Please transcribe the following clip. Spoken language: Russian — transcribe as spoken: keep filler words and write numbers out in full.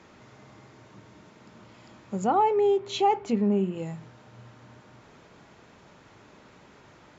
замечательные